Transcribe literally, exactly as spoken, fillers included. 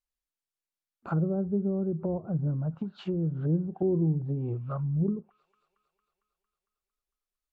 پروردگار با عظمتی که رزق و روزی و ملک